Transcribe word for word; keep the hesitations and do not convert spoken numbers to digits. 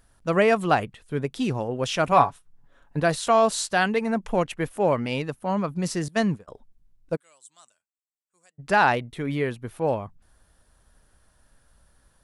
The ray of light through the keyhole was shut off, and I saw standing in the porch before me the form of Missus Benville, the girl's mother, who had died two years before.